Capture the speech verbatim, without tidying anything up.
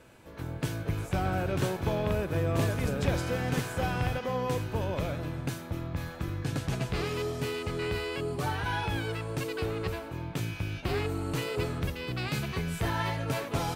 Excitable boy, they all yeah, he's just an excitable boy. Ooh, wow. Ooh, excitable boy.